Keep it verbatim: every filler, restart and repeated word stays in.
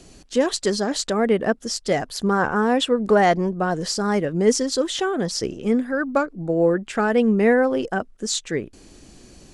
Just as I started up the steps, my eyes were gladdened by the sight of Missus O'Shaughnessy in her buckboard trotting merrily up the street.